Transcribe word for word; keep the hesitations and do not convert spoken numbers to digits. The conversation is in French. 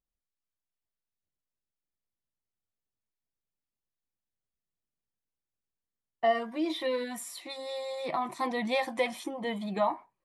Euh, oui, je suis en train de lire Delphine de Vigan.